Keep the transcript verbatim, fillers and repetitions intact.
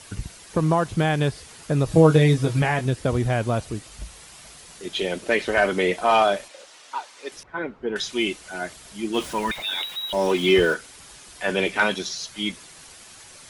from March Madness and the four days of madness that we've had last week. Hey, Jim. Thanks for having me. Uh, it's kind of bittersweet. Uh, you look forward to all year, and then it kind of just speed